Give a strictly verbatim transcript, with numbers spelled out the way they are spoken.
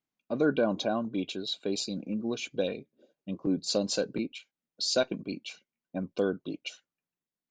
Other downtown beaches facing English Bay include Sunset Beach, Second Beach, and Third Beach.